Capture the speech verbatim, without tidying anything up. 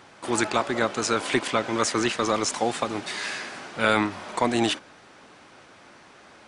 Große Klappe gehabt, dass er Flickflack und was weiß ich, was er alles drauf hat. Und ähm, konnte ich nicht